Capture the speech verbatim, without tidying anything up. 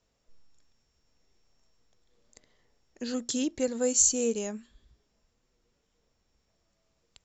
жуки первая серия